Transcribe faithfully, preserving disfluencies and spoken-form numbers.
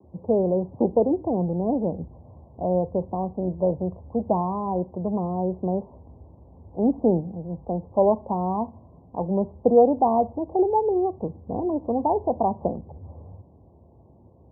porque ele eu super entendo, né, gente? É a questão, assim, da gente cuidar e tudo mais, mas, enfim, a gente tem que colocar algumas prioridades naquele momento, né? Mas isso não vai ser para sempre.